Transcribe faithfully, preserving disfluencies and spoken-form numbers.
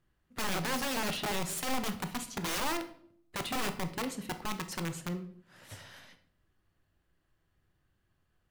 Pendant deux ans, il a enchaîné scène ouverte à festival. Peux-tu me raconter, ça fait quoi d'être sur la scène ?